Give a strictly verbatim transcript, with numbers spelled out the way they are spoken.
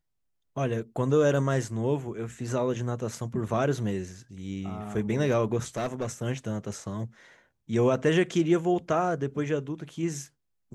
Olha, quando eu era mais novo, eu fiz aula de natação por vários meses e Ah, foi bem boa. legal. Eu gostava bastante da natação e eu até já queria voltar depois de adulto, quis.